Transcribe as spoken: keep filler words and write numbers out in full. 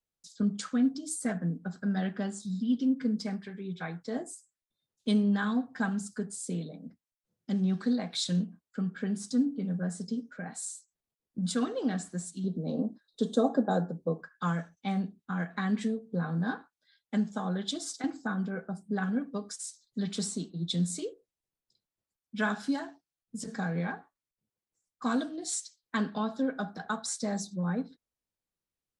from twenty-seven of America's leading contemporary writers in Now Comes Good Sailing, a new collection from Princeton University Press. Joining us this evening to talk about the book are, are Andrew Blauner, anthologist and founder of Blauner Books Literacy Agency, Rafia Zakaria, columnist and author of The Upstairs Wife,